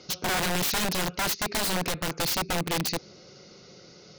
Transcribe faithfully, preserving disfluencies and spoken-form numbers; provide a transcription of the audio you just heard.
programacions artístiques en què participen principalment